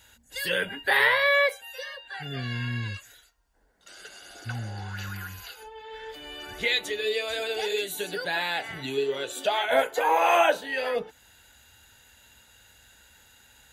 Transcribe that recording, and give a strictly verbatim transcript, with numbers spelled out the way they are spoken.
Super fast! Hmm. Can't you do it super fast? Do it right. Start a toss, you.